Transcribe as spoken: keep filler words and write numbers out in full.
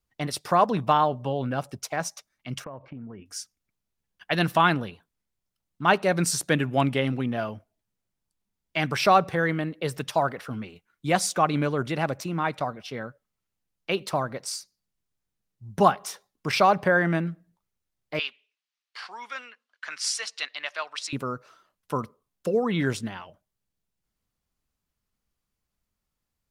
and it's probably viable enough to test in twelve-team leagues. And then finally, Mike Evans suspended one game, we know, and Brashad Perryman is the target for me. Yes, Scotty Miller did have a team-high target share, eight targets, but Brashad Perryman, a proven, consistent N F L receiver for four years now,